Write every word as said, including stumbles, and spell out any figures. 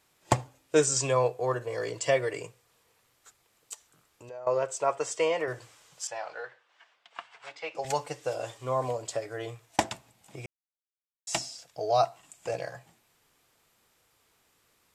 This is no ordinary integrity. No, that's not the standard sounder. If we take a look at the normal integrity, you get it's a lot thinner.